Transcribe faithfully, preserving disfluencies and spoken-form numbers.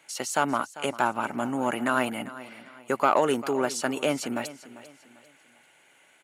Se sama epävarma nuori nainen, joka olin tullessani ensimmäistä.